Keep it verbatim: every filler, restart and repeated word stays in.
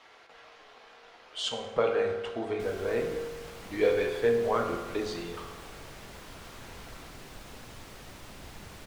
Son palais trouvé la veille lui avait fait moins de plaisir.